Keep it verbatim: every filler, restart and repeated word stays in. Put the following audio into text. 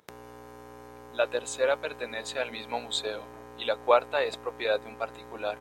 La tercera pertenece al mismo museo, y la cuarta es propiedad de un particular.